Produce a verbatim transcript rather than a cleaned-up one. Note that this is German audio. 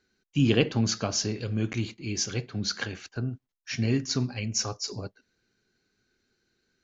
Die Rettungsgasse ermöglicht es Rettungskräften schnell zum Einsatzort.